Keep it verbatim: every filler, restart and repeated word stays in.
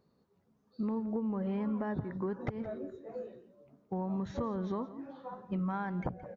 n'ubw umuhemba bigote uwo musozo impande